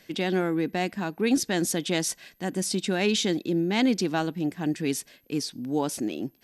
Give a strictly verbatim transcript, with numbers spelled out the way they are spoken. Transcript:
General Rebecca Greenspan suggests that the situation in many developing countries is worsening.